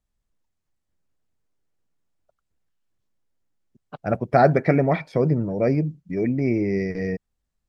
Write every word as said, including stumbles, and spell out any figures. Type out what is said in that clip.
انا كنت قاعد بكلم واحد سعودي من قريب بيقول لي